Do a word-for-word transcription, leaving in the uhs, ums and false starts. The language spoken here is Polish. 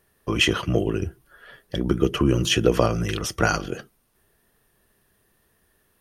Zbierały się chmury, jakby gotując się do walnej rozprawy.